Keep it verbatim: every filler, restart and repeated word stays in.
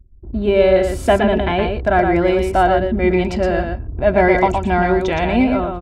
year seven and eight that I really started moving into a very entrepreneurial journey of